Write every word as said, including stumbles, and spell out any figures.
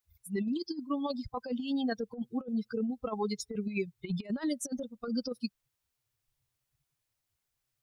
Знаменитую игру многих поколений на таком уровне в Крыму проводит впервые. Региональный центр по подготовке